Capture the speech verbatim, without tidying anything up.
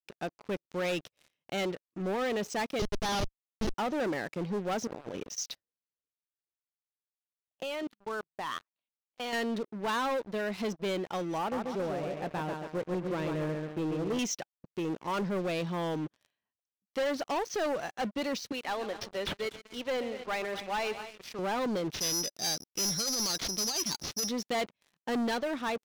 a quick break, and more in a second about the other American who wasn't released. And we're back. And while there has been a lot of joy about Brittney Griner being released, being on her way home, there's also a bittersweet element to this that even Griner's wife, Sherelle, mentioned uh, in her remarks at the White House, which is that another high